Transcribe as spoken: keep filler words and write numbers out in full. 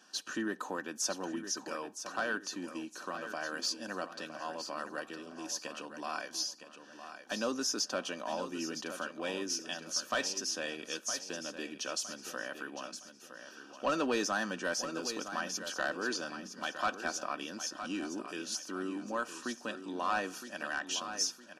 was pre-recorded several pre weeks ago several prior weeks to ago, the coronavirus to interrupting coronavirus all of our regularly scheduled lives. I know this is touching all of you in different ways, and suffice to say, it's been a big adjustment for everyone. One of the ways I am addressing this with my subscribers and my podcast audience, you, is through more frequent live interactions.